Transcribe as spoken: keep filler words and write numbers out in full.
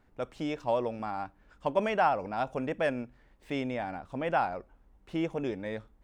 แล้วพี่เขาลงมาเขาก็ไม่ด่าหรอกนะคนที่เป็นซีเนียร์น่ะเขาไม่ด่าพี่คนอื่นใน